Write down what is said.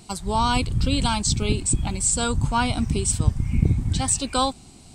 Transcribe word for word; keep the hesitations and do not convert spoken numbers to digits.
has wide, tree-lined streets and is so quiet and peaceful. Chester Golf